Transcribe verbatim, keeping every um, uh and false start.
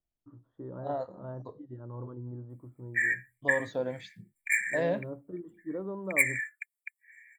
Şey Ha, hayat hayat do- değil ya, normal İngilizce kursuna gidiyor. doğru söylemiştin. Yani E nasıl bir biraz onu da alacak.